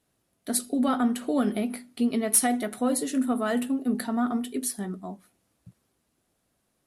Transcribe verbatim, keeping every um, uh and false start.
Das Oberamt Hoheneck ging in der Zeit der preußischen Verwaltung im Kammeramt Ipsheim auf.